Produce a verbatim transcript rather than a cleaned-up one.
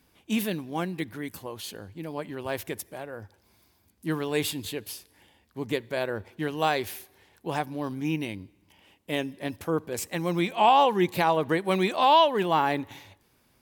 even one degree closer, you know what? Your life gets better. Your relationships will get better. Your life will have more meaning and, and purpose. And when we all recalibrate, when we all realign,